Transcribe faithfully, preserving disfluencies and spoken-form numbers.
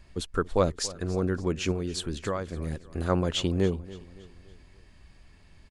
was perplexed and wondered what Julius was driving at and how much he knew.